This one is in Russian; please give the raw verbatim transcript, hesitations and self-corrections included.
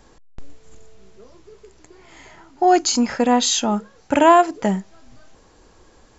очень хорошо правда